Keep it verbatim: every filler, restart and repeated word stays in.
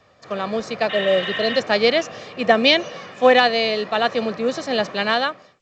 Con la música, con los diferentes talleres y también fuera del Palacio Multiusos, en la explanada.